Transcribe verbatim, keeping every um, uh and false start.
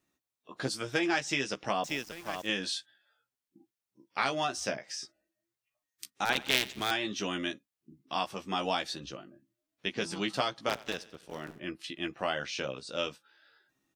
because the thing I see as a problem is, a problem is I want sex. I gauge my enjoyment off of my wife's enjoyment, because we've talked about this before in, in, in prior shows of